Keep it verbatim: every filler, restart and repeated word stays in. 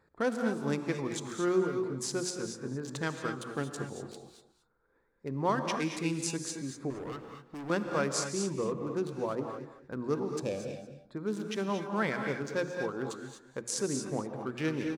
President Lincoln was true and consistent in his temperance principles. In March eighteen sixty-four, he went by steamboat with his wife and little Ted to visit General Grant at his headquarters at City Point, Virginia.